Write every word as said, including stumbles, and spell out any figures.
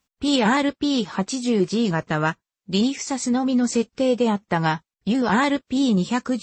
ピーアールピーはちじゅうジー 型は、リーフサスのみの設定であったが、ユーアールピーにひゃく